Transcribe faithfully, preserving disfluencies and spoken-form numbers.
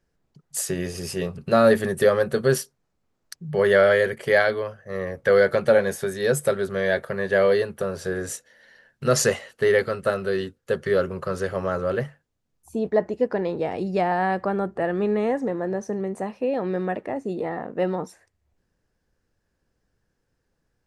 Sí, sí, sí. No, definitivamente, pues voy a ver qué hago. Eh, te voy a contar en estos días, tal vez me vea con ella hoy, entonces, no sé, te iré contando y te pido algún consejo más, ¿vale? Sí, platica con ella y ya cuando termines me mandas un mensaje o me marcas y ya vemos.